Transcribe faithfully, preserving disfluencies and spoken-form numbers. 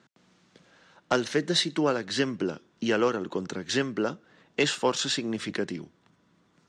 El fet de situar l'exemple i alhora el contraexemple és força significatiu.